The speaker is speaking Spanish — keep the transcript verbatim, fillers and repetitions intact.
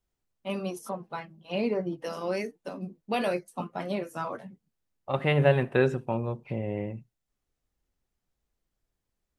en mis compañeros y todo esto. Bueno, ex compañeros ahora. Ok, dale, entonces supongo que